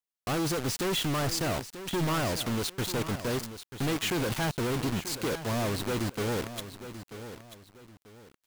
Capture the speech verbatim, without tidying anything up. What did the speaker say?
I was at the station myself, two miles from this forsaken place, to make sure that Hathaway didn't skip while I was waiting for orders.